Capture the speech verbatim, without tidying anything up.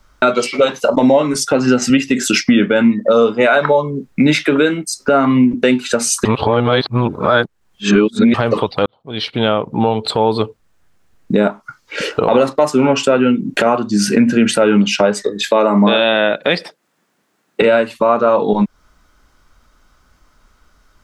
Ja, das bedeutet aber, morgen ist quasi das wichtigste Spiel. Wenn äh, Real morgen nicht gewinnt, dann denke ich, dass es... Ein Heimvorteil. Ich spiele ja morgen zu Hause. Ja. ja. Aber das Barcelona-Stadion, gerade dieses Interim-Stadion, ist scheiße. Ich war da mal. Äh, echt? Ja, ich war da und